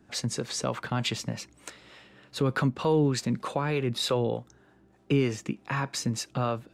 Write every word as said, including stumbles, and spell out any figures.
absence of self-consciousness. So a composed and quieted soul is the absence of